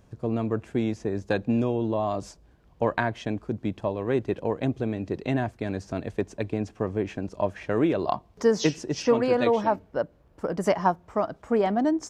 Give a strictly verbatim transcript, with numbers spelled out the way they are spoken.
Article number three says that no laws or action could be tolerated or implemented in Afghanistan if it's against provisions of Sharia law. Does it's, it's Sharia law have, uh, does it have pre preeminence